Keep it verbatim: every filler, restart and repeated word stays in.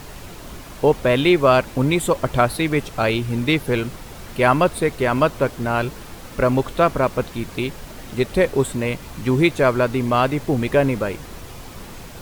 ਉਹ ਪਹਿਲੀ ਵਾਰ ਉੱਨੀ ਸੌ ਅਠਾਸੀ ਵਿੱਚ ਆਈ ਹਿੰਦੀ ਫਿਲਮ ਕਿਆਮਤ ਸੇ ਕਿਆਮਤ ਤਕ ਨਾਲ ਪ੍ਰਮੁੱਖਤਾ ਪ੍ਰਾਪਤ ਕੀਤੀ, ਜਿੱਥੇ ਉਸ ਨੇ ਜੂਹੀ ਚਾਵਲਾ ਦੀ ਮਾਂ ਦੀ ਭੂਮਿਕਾ ਨਿਭਾਈ।